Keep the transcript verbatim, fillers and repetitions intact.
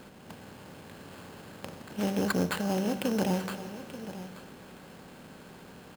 железный человек играть